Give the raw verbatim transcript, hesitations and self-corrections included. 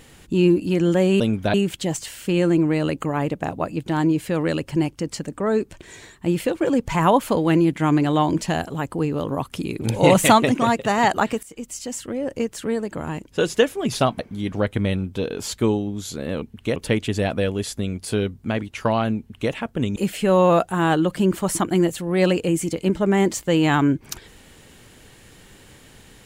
You you leave, leave just feeling really great about what you've done. You feel really connected to the group. Uh, you feel really powerful when you're drumming along to like "We Will Rock You" or something like that. Like it's it's just real. It's really great. So it's definitely something you'd recommend uh, schools uh, get teachers out there listening to maybe try and get happening. If you're uh, looking for something that's really easy to implement, the um,